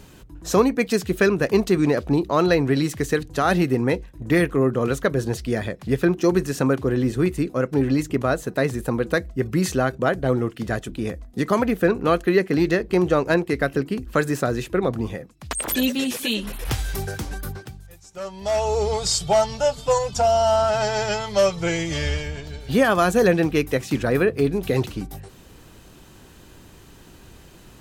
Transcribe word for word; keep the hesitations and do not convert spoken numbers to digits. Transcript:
Soni pictures की film the interview ने अपनी ऑनलाइन रिलीज के सिर्फ चार ही दिन में डेढ़ करोड़ डॉलर्स का बिजनेस किया है। ये फिल्म चौबीस दिसंबर को रिलीज हुई थी और अपनी रिलीज के बाद सत्ताईस दिसंबर तक ये बीस लाख बार डाउनलोड की जा चुकी है। ये कॉमेडी फिल्म नॉर्थ कोरिया के लीडर किम जोंग अन के कत्ल की फर्जी साजिश पर मबनी है। B B C The most wonderful time of the year. ये आवाज है लंदन के एक टैक्सी ड्राइवर एडन केंट की।